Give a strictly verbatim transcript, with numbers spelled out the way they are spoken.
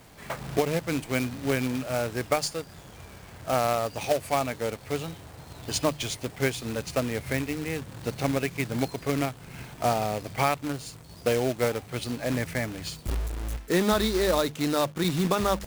What happens when, when uh, they're busted, uh, the whole whānau go to prison. It's not just the person that's done the offending there, the tamariki, the mokopuna, uh, the partners, they all go to prison and their families. Engari e ai ki ngā prihimana